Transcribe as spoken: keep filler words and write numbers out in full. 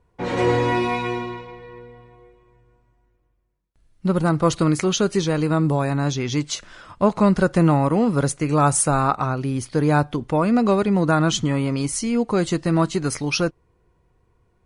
Dobar dan, poštovani slušalci, želi vam Bojana Žižić. O kontratenoru, vrsti glasa, ali i istorijatu pojma govorimo u današnjoj emisiji u kojoj ćete moći da slušate